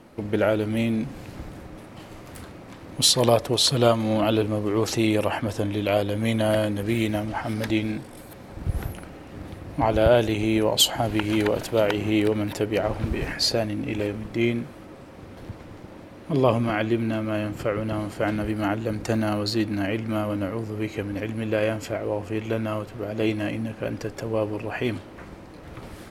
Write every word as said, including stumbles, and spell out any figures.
رب العالمين، والصلاة والسلام على المبعوث رحمة للعالمين نبينا محمد وعلى آله وأصحابه وأتباعه ومن تبعهم بإحسان إلى يوم الدين. اللهم علمنا ما ينفعنا وانفعنا بما علمتنا وزدنا علما ونعوذ بك من علم لا ينفع، واغفر لنا وتب علينا إنك أنت التواب الرحيم.